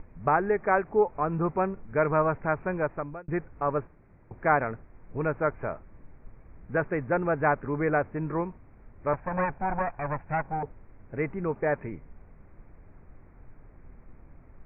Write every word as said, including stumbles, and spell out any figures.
बाल्यकालको अन्धोपन गर्भावस्थासँग सम्बन्धित अवस्थाको कारण हुन सक्छ, जस्तै जन्मजात रुबेला सिन्ड्रोम र समयपूर्व अवस्थाको रेटिनोप्याथी।